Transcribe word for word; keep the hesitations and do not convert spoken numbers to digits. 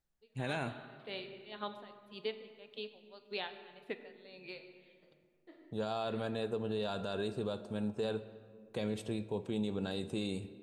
है ना। दिखाते थे हम स- सीधे थे क्या कि होमवर्क भी आसानी से कर लेंगे। यार मैंने तो, मुझे याद आ रही सी बात, मैंने तो यार केमिस्ट्री की कॉपी नहीं बनाई थी।